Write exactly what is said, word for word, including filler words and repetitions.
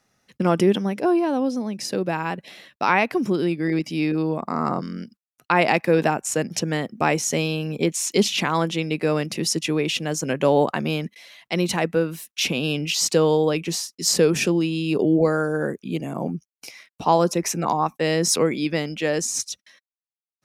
then I'll do it. I'm like, oh yeah, that wasn't like so bad. But I completely agree with you. Um, I echo that sentiment by saying it's it's challenging to go into a situation as an adult. I mean, any type of change still, like just socially or, you know, politics in the office, or even just